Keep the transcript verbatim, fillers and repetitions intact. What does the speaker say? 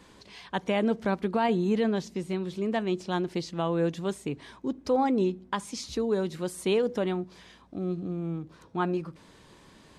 Até no próprio Guaíra nós fizemos lindamente lá no festival Eu de Você. O Tony assistiu o Eu de Você, o Tony é um, um, um, um amigo